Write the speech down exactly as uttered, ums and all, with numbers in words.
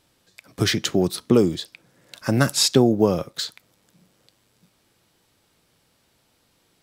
and push it towards the blues, and that still works.